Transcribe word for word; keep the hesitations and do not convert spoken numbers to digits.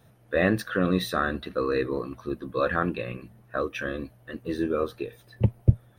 Bands currently signed to the label include The Bloodhound Gang, Hell Train, and Isabel's Gift.